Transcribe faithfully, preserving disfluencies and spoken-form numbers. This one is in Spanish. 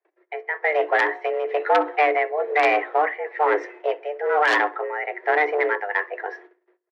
Esta película significó el debut de Jorge Fons y Tito Novaro como directores cinematográficos.